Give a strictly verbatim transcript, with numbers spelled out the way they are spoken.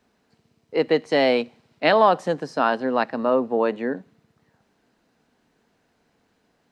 if it's a analog synthesizer like a Moog Voyager,